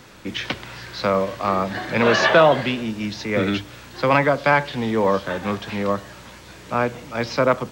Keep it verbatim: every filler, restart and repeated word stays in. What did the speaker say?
So, um, and it was spelled B E E C H. Mm-hmm. So when I got back to New York, I moved to New York, I, I set up a